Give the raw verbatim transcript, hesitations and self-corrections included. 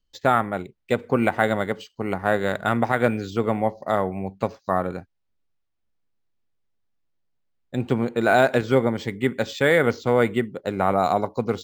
استعمل، جاب كل حاجة ما جابش كل حاجة، أهم حاجة إن الزوجة موافقة ومتفقة على ده. انتوا م- الأ- الزوجة مش هتجيب قشاية، بس هو يجيب اللي على على قدر